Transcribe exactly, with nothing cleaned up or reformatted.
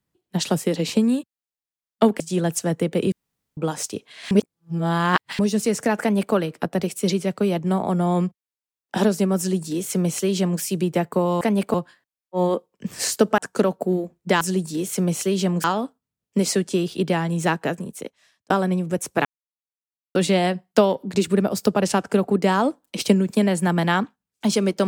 Našla si řešení, OK, sdílet své typy i v oblasti. Možností je zkrátka několik a tady chci říct jako jedno, ono hrozně moc lidí si myslí, že musí být jako někoho o sto padesát kroků dál z lidí si myslí, že musí dál, než jsou ti jejich ideální zákazníci. To ale není vůbec pravda. Protože to, když budeme o sto padesát kroků dál, ještě nutně neznamená, že my to